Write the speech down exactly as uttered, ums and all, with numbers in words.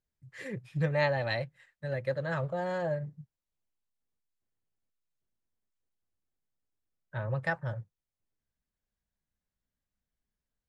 Năm nay là vậy, nên là kiểu tụi nó không có. À, mất cấp hả?